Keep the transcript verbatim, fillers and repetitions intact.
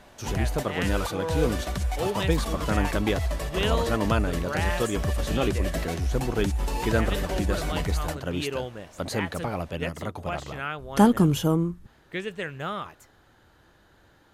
socialista per guanyar les eleccions. Els papers, per tant, han canviat. La vessant humana i la trajectòria professional i política de Josep Borrell queden reflectides en aquesta entrevista. Pensem que paga la pena recuperar-la. Tal com som...